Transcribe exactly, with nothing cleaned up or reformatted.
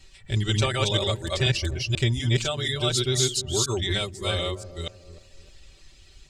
And you've been talking also about retention. Can you tell me how this works, or do you have uh,